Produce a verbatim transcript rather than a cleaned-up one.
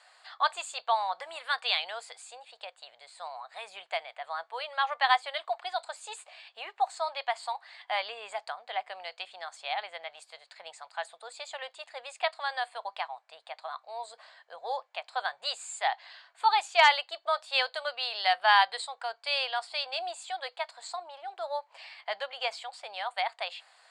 Anticipant en deux mille vingt et un une hausse significative de son résultat net avant impôt et une marge opérationnelle comprise entre six et huit pour cent dépassant euh, les attentes de la communauté financière. Les analystes de Trading Central sont haussiers sur le titre et visent quatre-vingt-neuf euros quarante et quatre-vingt-onze euros quatre-vingt-dix. Faurecia, l'équipementier automobile, va de son côté lancer une émission de quatre cents millions d'euros d'obligations seniors vertes à échéance.